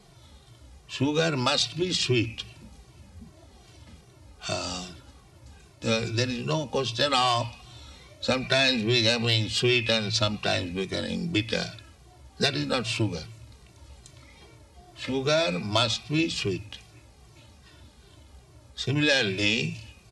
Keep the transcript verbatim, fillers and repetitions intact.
Sugar must be sweet. Uh, the, there is no question of sometimes becoming sweet and sometimes becoming bitter. That is not sugar. Sugar must be sweet. Similarly,